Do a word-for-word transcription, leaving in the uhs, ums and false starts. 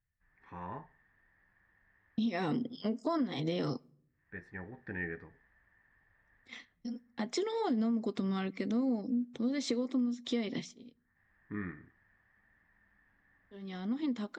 はあ？いや、怒んないでよ。別に怒ってねえけど。あっちの方で飲むこともあるけど、当然仕事の付き合いだし。うん。それにあの辺高